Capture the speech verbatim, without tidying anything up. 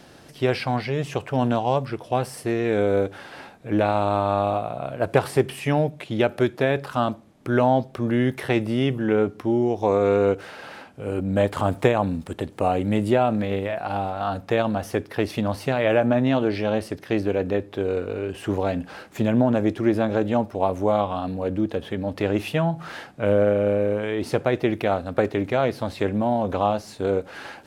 Ce qui a changé, surtout en Europe, je crois, c'est euh, la, la perception qu'il y a peut-être un plan plus crédible pour euh, euh, mettre un terme, peut-être pas immédiat, mais à un terme à cette crise financière et à la manière de gérer cette crise de la dette euh, souveraine. Finalement, on avait tous les ingrédients pour avoir un mois d'août absolument terrifiant, euh, et ça n'a pas été le cas. Ça n'a pas été le cas essentiellement grâce euh,